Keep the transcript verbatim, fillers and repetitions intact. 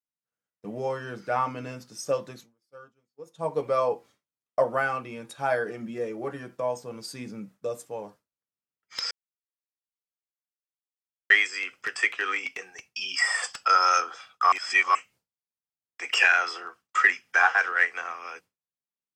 the Warriors' dominance, the Celtics' resurgence. Let's talk about around the entire N B A. What are your thoughts on the season thus far? Crazy, particularly in the East. Uh, obviously, the Cavs are pretty bad right now. Uh,